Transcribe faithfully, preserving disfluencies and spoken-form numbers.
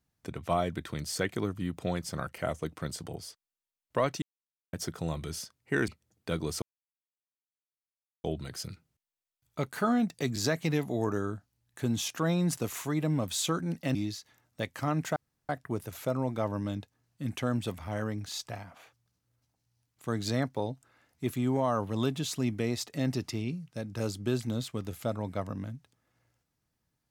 The Divide Between Secular Viewpoints and Our Catholic Principles. Brought to you by Knights of Columbus, here's Douglas Oldmixon. A current executive order constrains the freedom of certain entities that contract with the federal government in terms of hiring staff. For example, if you are a religiously based entity that does business with the federal government,